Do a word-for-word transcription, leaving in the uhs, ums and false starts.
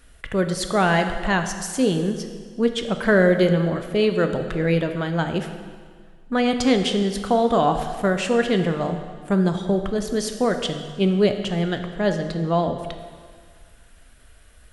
or describe past scenes which occurred in a more favorable period of my life, my attention is called off for a short interval from the hopeless misfortune in which I am at present involved.